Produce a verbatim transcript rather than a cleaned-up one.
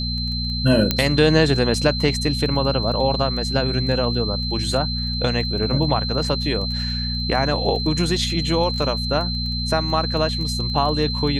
Evet. Endonezya'da mesela tekstil firmaları var. Oradan mesela ürünleri alıyorlar ucuza. Örnek veriyorum, bu markada satıyor. Yani o ucuz işçi o tarafta. Sen markalaşmışsın, pahalıya koyuyorsun.